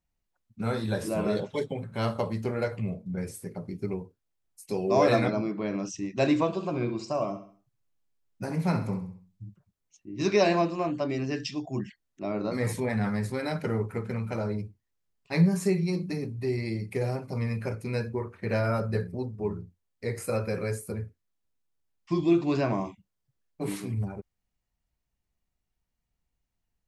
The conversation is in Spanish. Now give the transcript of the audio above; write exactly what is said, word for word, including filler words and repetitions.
¿no? Y la La historia, verdad. pues como que cada capítulo era como, "Ve, este capítulo estuvo No, era, buena". era muy bueno, sí. Danny Phantom también me gustaba. Danny Phantom, Sí. Yo sé que Danny Phantom también es el chico cool, la verdad. me suena, me suena, pero creo que nunca la vi. Hay una serie de, de que daban también en Cartoon Network que era de fútbol extraterrestre. Fútbol, ¿cómo se llamaba? No Uf, sé.